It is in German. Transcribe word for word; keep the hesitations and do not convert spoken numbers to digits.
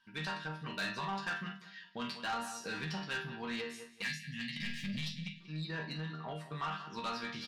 ein Wintertreffen und ein Sommertreffen. Und das äh, Wintertreffen wurde jetzt erstmalig für NichtmitgliederInnen aufgemacht, sodass wirklich